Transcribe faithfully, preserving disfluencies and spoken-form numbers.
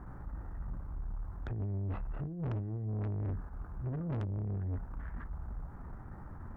перевести деньги другу.